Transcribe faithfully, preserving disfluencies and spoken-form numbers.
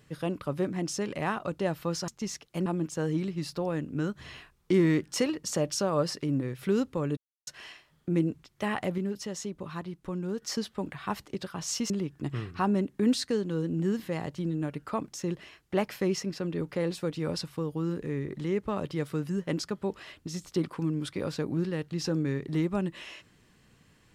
erindre, hvem han selv er, og derfor så har man taget hele historien med. Øh, tilsat så også en øh, flødebolle. Men der er vi nødt til at se på, har de på noget tidspunkt haft et racisme? Mm. Har man ønsket noget nedværdigende, når det kom til blackfacing, som det jo kaldes, hvor de også har fået røde øh, læber, og de har fået hvide handsker på. Den sidste del kunne man måske også have udladt, ligesom øh, læberne.